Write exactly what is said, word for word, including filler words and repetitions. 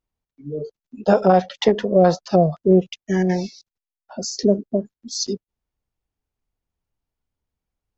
The architect was the White and Haslam Partnership.